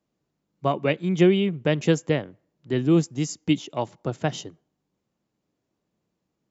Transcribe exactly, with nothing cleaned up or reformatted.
But when injury benches them, they lose this pitch of perfection.